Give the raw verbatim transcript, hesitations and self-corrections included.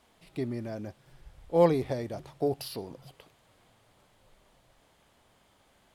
vihkiminen oli heidät kutsunut.